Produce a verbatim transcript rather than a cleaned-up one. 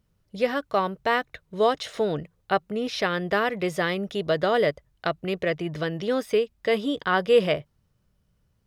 यह compact watch phone, अपनी शानदार डिज़ाइन की बदौलत, अपने प्रतिद्वंदियों से कहीं आगे है.